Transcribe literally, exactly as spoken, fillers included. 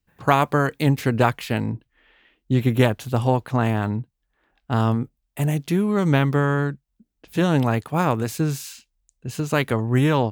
proper introduction you could get to the whole clan. Um, and I do remember feeling like, wow, this is this is like a real